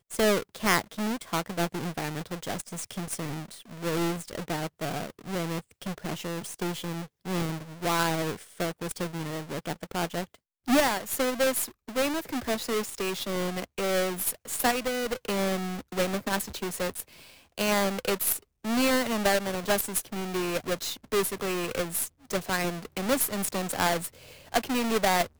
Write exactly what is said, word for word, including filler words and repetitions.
So, Kat, can you talk about the environmental justice concerns raised about the Weymouth compressor station and why FERC was taking a look at the project? Yeah, so this Weymouth compressor station is sited in Weymouth, Massachusetts, and it's near an environmental justice community, which basically is defined in this instance as a community that